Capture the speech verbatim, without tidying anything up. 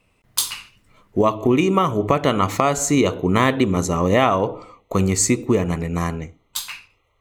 Wakulima hupata nafasi ya kunadi mazao yao kwenye siku ya nane nane.